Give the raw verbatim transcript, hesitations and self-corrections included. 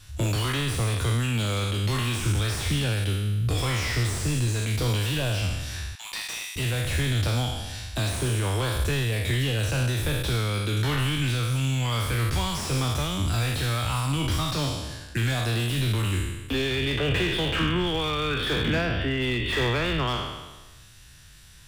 ont brûlé sur les communes de Beaulieu-sous-Bressuire et de Breuil-Chaussée des habitants de villages. Évacués notamment ceux du Rouertais et accueillis à la salle des fêtes de Beaulieu. Nous avons fait le point ce matin avec Arnaud Printemps, le maire délégué de Beaulieu. Les, les pompiers sont toujours euh, sur place et surveillent.